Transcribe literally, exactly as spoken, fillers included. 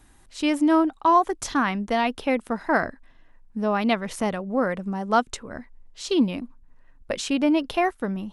She has known all the time that I cared for her, though I never said a word of my love to her. She knew, but she didn't care for me.